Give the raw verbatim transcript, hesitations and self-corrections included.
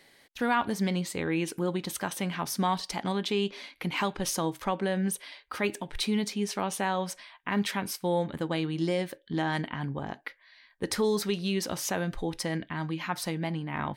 Throughout this mini-series, we'll be discussing how smarter technology can help us solve problems, create opportunities for ourselves, and transform the way we live, learn, and work. The tools we use are so important, and we have so many now.